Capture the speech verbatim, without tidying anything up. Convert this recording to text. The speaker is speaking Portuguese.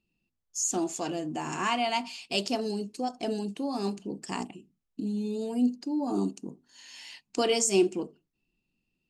São fora da área, né? É que é muito, é muito amplo, cara. Muito amplo. Por exemplo.